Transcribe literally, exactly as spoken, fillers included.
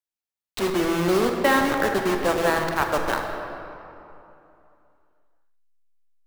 Do we lose them or do we build on top of them?